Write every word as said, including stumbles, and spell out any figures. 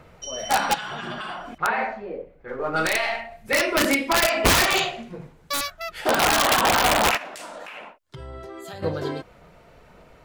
はいということで全部失敗。最後まで見